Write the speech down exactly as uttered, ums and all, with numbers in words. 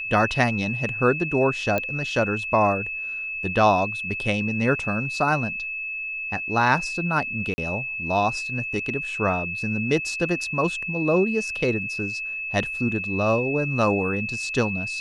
D'Artagnan had heard the door shut and the shutters barred. The dogs became in their turn silent. At last a nightingale, lost in a thicket of shrubs, in the midst of its most melodious cadences, had fluted low and lower into stillness.